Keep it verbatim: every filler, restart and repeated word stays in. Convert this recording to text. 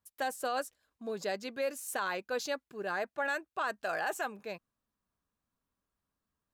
तसोच म्हज्या जीबेर साय कशें पुरायपणान पातळ्ळा सामकें.